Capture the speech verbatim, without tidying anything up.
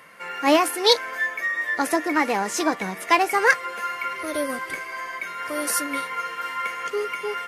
おやすみ。遅くまでお仕事お疲れ様。ありがとう。おやすみ。